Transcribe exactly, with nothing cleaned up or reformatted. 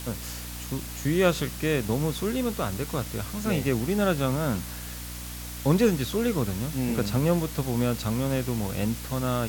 어 주 주의하실 게 너무 쏠리면 또 안 될 것 같아요. 항상 네. 이게 우리나라 장은 언제든지 쏠리거든요. 그러니까 음. 작년부터 보면 작년에도 뭐 엔터나